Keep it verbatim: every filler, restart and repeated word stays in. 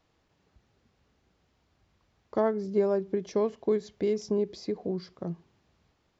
как сделать прическу из песни психушка